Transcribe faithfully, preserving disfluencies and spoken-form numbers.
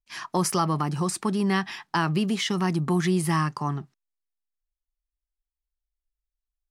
oslavovať Hospodina a vyvyšovať Boží zákon.